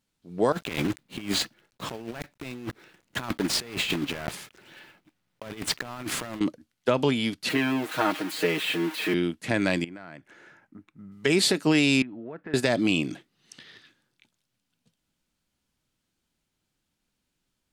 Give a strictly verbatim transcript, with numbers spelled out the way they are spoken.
working. He's collecting compensation, Jeff. But it's gone from W two compensation to ten ninety-nine. Basically, what does that mean?